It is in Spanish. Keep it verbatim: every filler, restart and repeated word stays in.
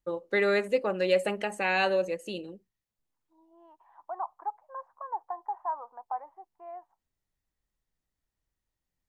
pero es de cuando ya están casados y así, ¿no? Y bueno, creo que no es cuando están casados, me parece que es